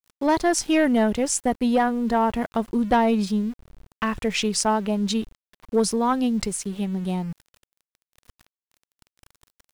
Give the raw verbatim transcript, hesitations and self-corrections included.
Let us here notice that the young daughter of Udaijin, after she saw Genji, was longing to see him again.